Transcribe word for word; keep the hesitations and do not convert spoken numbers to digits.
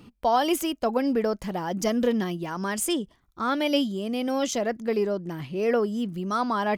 policy ತಗೊಂಡ್ಬಿಡೋ ಥರ ಜನ್ರನ್ನ ಯಾಮಾರ್ಸಿ ಆಮೇಲೆ ಏನೇನೋ ಷರತ್ತುಗಳಿರೋದ್ನ ಹೇಳೋ ಈ ವಿಮಾ ಮಾರಾಟಗಾರ್ರು